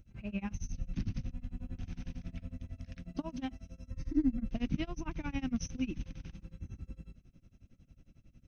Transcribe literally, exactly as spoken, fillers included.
Pass. Told ya. It feels like I am asleep.